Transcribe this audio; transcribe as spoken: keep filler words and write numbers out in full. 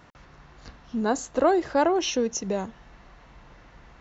настрой хороший у тебя